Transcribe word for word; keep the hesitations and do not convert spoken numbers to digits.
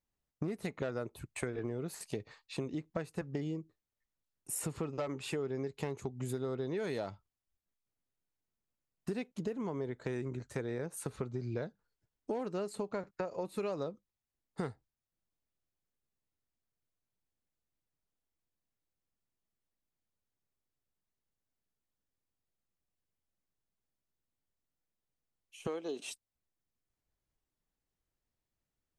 Niye tekrardan Türkçe öğreniyoruz ki? Şimdi ilk başta beyin sıfırdan bir şey öğrenirken çok güzel öğreniyor ya. Direkt gidelim Amerika'ya, İngiltere'ye sıfır dille. Orada sokakta oturalım. Heh, şöyle işte.